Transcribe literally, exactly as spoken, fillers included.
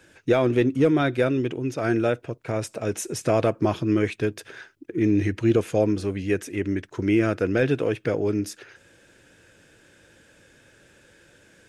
Ja, und wenn ihr mal gern mit uns einen Live-Podcast als Startup machen möchtet, in hybrider Form, so wie jetzt eben mit Cumea, dann meldet euch bei uns.